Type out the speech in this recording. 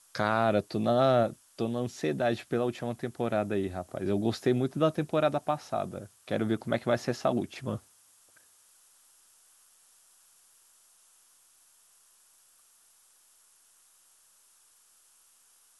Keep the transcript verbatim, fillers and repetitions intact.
Cara, tô na, tô na ansiedade pela última temporada aí, rapaz. Eu gostei muito da temporada passada. Quero ver como é que vai ser essa última.